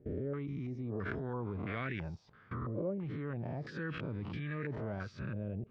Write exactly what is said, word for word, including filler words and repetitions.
very easy rapport with the audience. We're going to hear an excerpt of the keynote address and then an